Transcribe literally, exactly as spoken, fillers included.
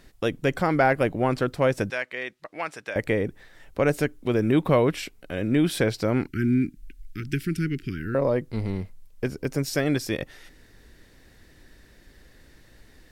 like they come back like once or twice a decade, once a decade, but it's a, with a new coach, a new system, and a different type of player. Like mm-hmm. it's it's insane to see.